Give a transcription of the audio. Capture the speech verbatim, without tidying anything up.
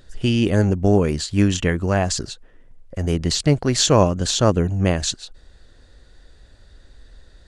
He and the boys used their glasses, and they distinctly saw the southern masses.